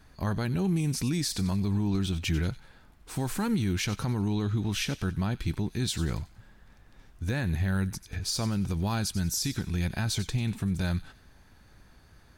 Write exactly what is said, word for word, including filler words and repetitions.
are by no means least among the rulers of Judah, for from you shall come a ruler who will shepherd my people Israel." Then Herod summoned the wise men secretly and ascertained from them